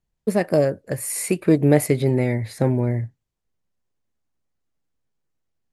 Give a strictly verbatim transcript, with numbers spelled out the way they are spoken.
was like a, a secret message in there somewhere.